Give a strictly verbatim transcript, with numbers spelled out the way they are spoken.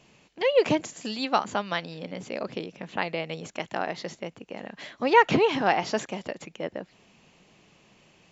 then you can just leave out some money and then say okay you can fly there and then you scatter our ashes there together oh ya can we have our ashes scattered together